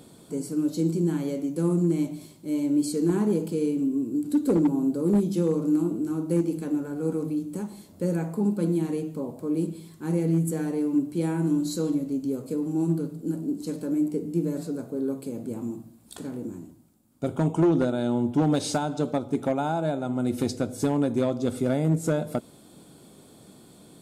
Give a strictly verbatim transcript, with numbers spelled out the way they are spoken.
Sono centinaia di donne eh, missionarie che in tutto il mondo ogni giorno no, dedicano la loro vita per accompagnare i popoli a realizzare un piano, un sogno di Dio, che è un mondo certamente diverso da quello che abbiamo tra le mani. Per concludere, un tuo messaggio particolare alla manifestazione di oggi a Firenze?